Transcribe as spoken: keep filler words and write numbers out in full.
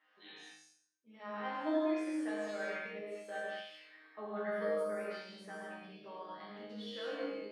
Yeah, and well, their success story, I think it's such a wonderful inspiration to so many people, and it can just show you that you